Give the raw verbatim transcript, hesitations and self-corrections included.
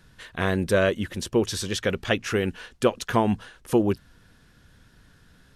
And uh, you can support us. So just go to patreon.com forward